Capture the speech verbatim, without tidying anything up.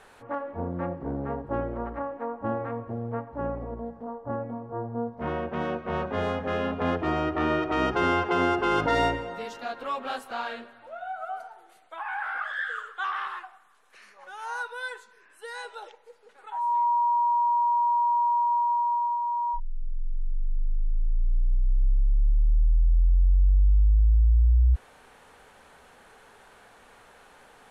Дишка Трубла стайл.